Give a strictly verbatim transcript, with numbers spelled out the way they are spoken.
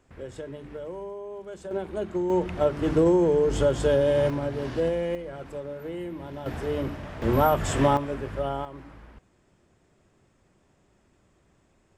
ושנקבעו ושנחלקו על קידוש השם על ידי הצוררים הנאצים, יימח שמם וזכרם.